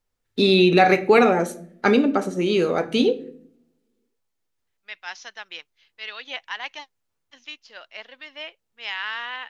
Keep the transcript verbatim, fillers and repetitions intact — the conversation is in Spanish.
y la recuerdas. A mí me pasa seguido, ¿a ti? Me pasa también. Pero oye, ahora que has dicho R B D, me ha